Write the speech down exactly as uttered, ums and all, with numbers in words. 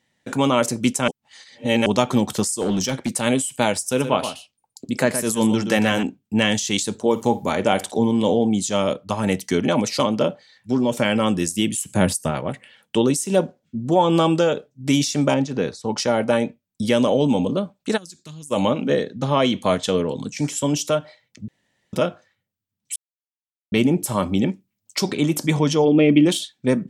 takımın artık bir tane yani odak noktası olacak bir tane süperstarı var. Birkaç, Birkaç sezondur denenen şey işte Paul Pogba'ydı. Artık onunla olmayacağı daha net görünüyor ama şu anda Bruno Fernandes diye bir süperstar var. Dolayısıyla bu anlamda değişim bence de Solskjaer'den yana olmamalı. Birazcık daha zaman ve daha iyi parçalar olmalı. Çünkü sonuçta da benim tahminim çok elit bir hoca olmayabilir ve